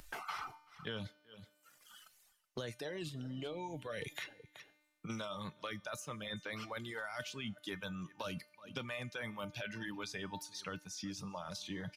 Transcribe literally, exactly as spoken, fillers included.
Yeah, yeah. Like, there is no break. No, like, that's the main thing. When you're actually given, like, the main thing when Pedri was able to start the season last year